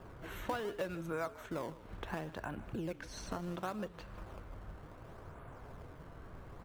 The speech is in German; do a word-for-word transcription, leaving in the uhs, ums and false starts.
Voll im Workflow, teilte Alexandra mit.